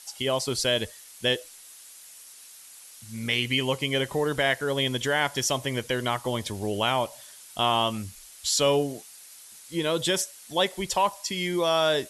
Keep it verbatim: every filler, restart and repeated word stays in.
He also said that maybe looking at a quarterback early in the draft is something that they're not going to rule out. Um, so, you know, just like we talked to you uh,